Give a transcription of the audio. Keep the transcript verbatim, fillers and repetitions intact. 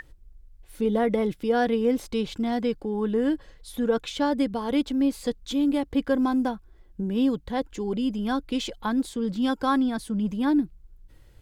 Philadelphia rail स्टेशनै दे कोल सुरक्षा दे बारे च में सच्चें गै फिकरमंद आं। में उत्थै चोरी दियां किश अनसुलझियां क्हानियां सुनी दियां न।